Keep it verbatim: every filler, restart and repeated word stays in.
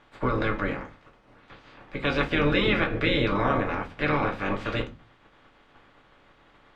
equilibrium. Because if you leave it be long enough, it'll eventually